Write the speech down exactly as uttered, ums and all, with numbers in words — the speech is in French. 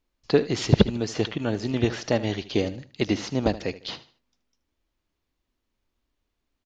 T et ses films circulent dans les universités américaines et des cinémathèques.